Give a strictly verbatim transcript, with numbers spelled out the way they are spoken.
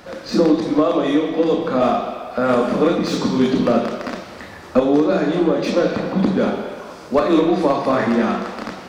sida uu tilmaamayo qodobka faqradiisa koob iyo tobnaad awoodaha iyo waajibaadka guddiga waa in lagu faahfaahiyaa